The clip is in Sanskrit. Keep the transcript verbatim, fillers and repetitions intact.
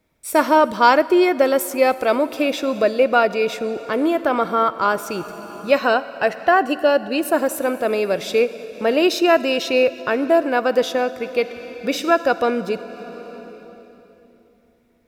सः भारतीयदलस्य प्रमुखेषु बल्लेबाजेषु अन्यतमः आसीत्, यः अष्टाधिक द्विसहस्रं तमे वर्षे मलेशियादेशे अण्डर नवदश क्रिकेट् विश्वकपं जित्।